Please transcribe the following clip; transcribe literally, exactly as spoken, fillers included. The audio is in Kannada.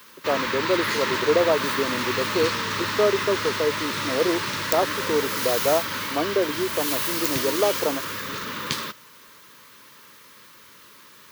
ತಾನು ಬೆಂಬಲಿಸುವಲ್ಲಿ ದೃಢವಾಗಿದ್ದೇನೆಂಬುದಕ್ಕೆ ಹಿಸ್ಟಾರಿಕಲ್ ಸೊಸೈಟೀಸ್ನವರು ಸಾಕ್ಷಿ ತೋರಿಸಿದಾಗ ಮಂಡಳಿಯು ತಮ್ಮ ಹಿಂದಿನ ಎಲ್ಲ ಕ್ರಮ